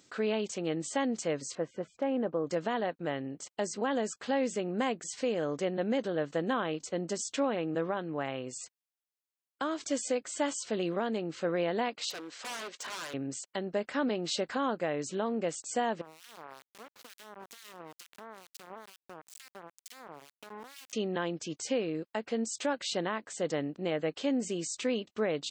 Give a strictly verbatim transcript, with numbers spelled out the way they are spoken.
creating incentives for sustainable development, as well as closing Meigs Field in the middle of the night and destroying the runways. After successfully running for re-election five times, and becoming Chicago's longest-serving in nineteen ninety-two, a construction accident near the Kinzie Street Bridge